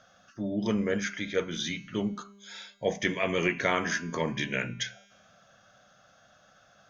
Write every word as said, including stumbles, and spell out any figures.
Spuren menschlicher Besiedlung auf dem amerikanischen Kontinent.